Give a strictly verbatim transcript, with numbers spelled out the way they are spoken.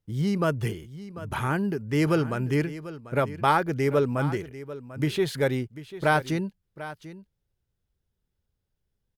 यीमध्ये भान्ड देवल मन्दिर र बाग देवल मन्दिर विशेष गरी प्राचीन प्राचीन